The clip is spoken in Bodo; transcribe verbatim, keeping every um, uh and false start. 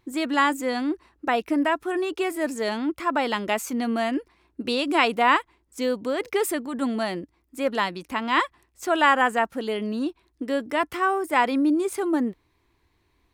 जेब्ला जों बायखोन्दाफोरनि गेजेरजों थाबायलांगासिनोमोन, बे गाइडआ जोबोद गोसो गुदुंमोन जेब्ला बिथाङा च'ला राजाफोलेरनि गोग्गाथाव जारिमिननि सोमोन्दै